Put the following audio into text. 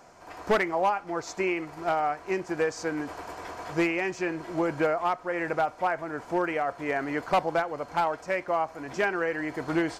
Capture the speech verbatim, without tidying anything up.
putting a lot more steam uh, into this, and the engine would uh, operate at about five hundred forty R P M. You couple that with a power takeoff and a generator, you could produce